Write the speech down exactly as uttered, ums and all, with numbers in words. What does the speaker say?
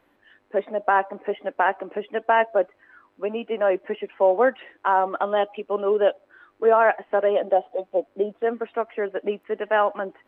pushing it back and pushing it back and pushing it back, but we need to now push it forward um, and let people know that we are a city and district that needs infrastructure, that needs the development,